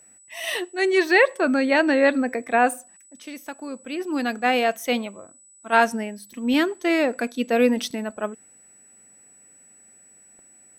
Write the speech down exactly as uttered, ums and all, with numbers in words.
Ну, не жертва, но я, наверное, как раз через такую призму иногда и оцениваю разные инструменты, какие-то рыночные направления.